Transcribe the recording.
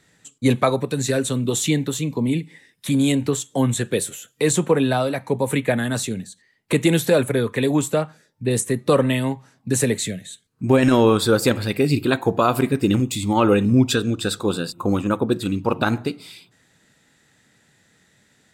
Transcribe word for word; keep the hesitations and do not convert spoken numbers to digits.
y el pago potencial son doscientos cinco mil quinientos once pesos. Eso por el lado de la Copa Africana de Naciones. ¿Qué tiene usted, Alfredo? ¿Qué le gusta de este torneo de selecciones? Bueno, Sebastián, pues hay que decir que la Copa África tiene muchísimo valor en muchas, muchas cosas. Como es una competición importante,